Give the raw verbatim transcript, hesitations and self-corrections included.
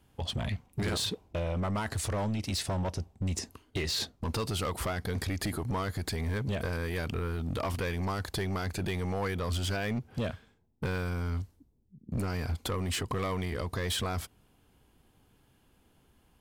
volgens mij. Ja. Dus, uh, maar maak er vooral niet iets van wat het niet is. Want dat is ook vaak een kritiek op marketing. Hè? Ja. Uh, ja, de, de afdeling marketing maakt de dingen mooier dan ze zijn. Ja. Uh, nou ja, Tony Chocoloni, oké, okay, slaaf.